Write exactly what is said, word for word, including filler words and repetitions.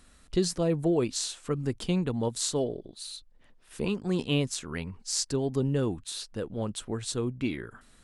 'Tis thy voice from the kingdom of souls, faintly answering still the notes that once were so dear.